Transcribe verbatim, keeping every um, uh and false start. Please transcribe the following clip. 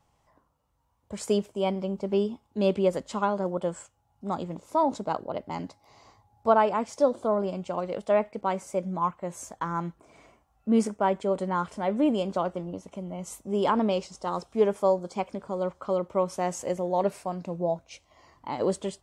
perceived the ending to be. Maybe as a child I would have not even thought about what it meant, but I, I still thoroughly enjoyed it. It was directed by Sid Marcus, um, music by Joe Donat, and I really enjoyed the music in this. The animation style is beautiful, the Technicolor colour process is a lot of fun to watch. Uh, it was just